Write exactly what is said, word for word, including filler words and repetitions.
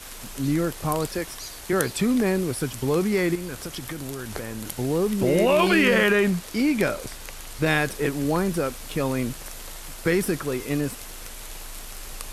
New York politics. Here are two men with such bloviating, that's such a good word, Ben, bloviating, bloviating. egos that it winds up killing basically innocent